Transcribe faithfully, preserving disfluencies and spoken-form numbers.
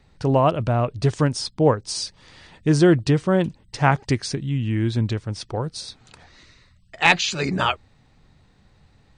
a lot about different sports. Is there different tactics that you use in different sports? Actually, not